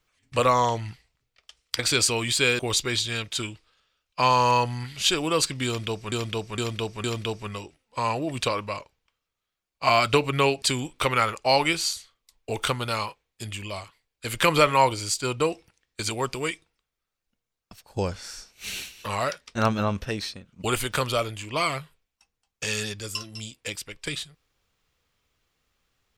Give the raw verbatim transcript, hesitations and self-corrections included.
But um, like I said, so you said of course Space Jam two. Um, shit, what else could be on Dope and Dope and Dope and Dope and Note? Uh, what we talked about? Uh, Dope and Note two coming out in August or coming out in July? If it comes out in August, it's still dope. Is it worth the wait? Of course. All right. And I'm and I'm patient. What if it comes out in July and it doesn't meet expectations?